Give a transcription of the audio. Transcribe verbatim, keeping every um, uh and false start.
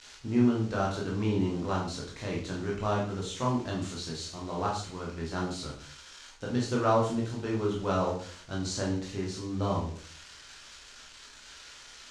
Newman darted a meaning glance at Kate and replied with a strong emphasis on the last word of his answer, that Mister Ralph Nickleby was well and sent his love.